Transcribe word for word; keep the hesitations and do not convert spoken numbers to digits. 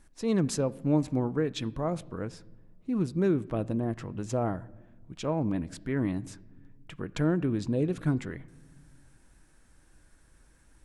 Seeing himself once more rich and prosperous, he was moved by the natural desire, which all men experience, to return to his native country.